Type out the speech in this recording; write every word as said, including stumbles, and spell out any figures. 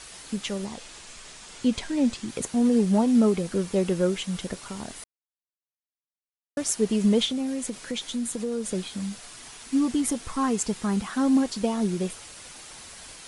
future life. Eternity is only one motive of their devotion to the cause. First, with these missionaries of Christian civilization, you will be surprised to find how much value they